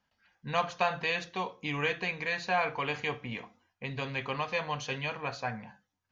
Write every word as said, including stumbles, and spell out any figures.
No obstante esto, Irureta ingresa al Colegio Pío, en donde conoce a Monseñor Lasagna.